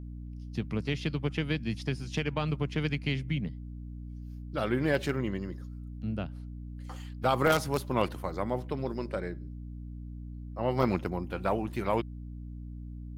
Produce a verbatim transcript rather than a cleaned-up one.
Te plătește după ce vede, deci trebuie să cere bani după ce vede că ești bine. Da, lui nu i-a cerut nimeni nimic. Da. Dar vreau să vă spun altă fază. Am avut o mormântare. Am avut mai multe mormântări, dar ultim, la